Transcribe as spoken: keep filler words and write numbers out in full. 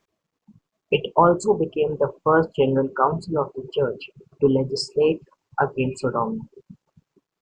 It also became the first general council of the church to legislate against sodomy.